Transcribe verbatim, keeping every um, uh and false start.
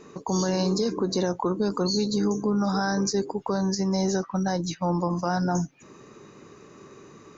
ku murenge kugera ku rwego rw'igihugu no hanze kuko nzi neza ko nta gihombo mvanamo